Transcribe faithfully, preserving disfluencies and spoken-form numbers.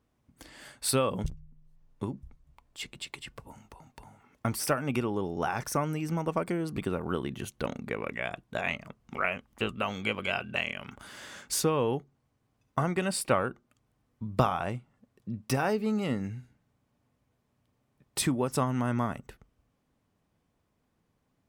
So, oop, chicka chicka chicka boom boom boom. I'm starting to get a little lax on these motherfuckers because I really just don't give a goddamn, right? Just don't give a goddamn. So, I'm gonna start by diving in to what's on my mind.